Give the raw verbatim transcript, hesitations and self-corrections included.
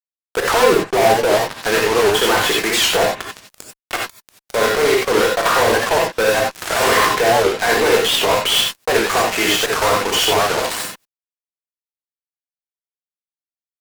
The coin flies off and it will automatically stop. So if we put a coin off there, the coin will go, and when it stops, when the clock is, the coin will slide off.